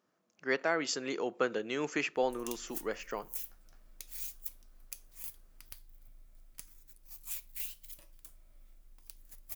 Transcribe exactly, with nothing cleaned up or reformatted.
Greta recently opened a new fishball noodle soup restaurant.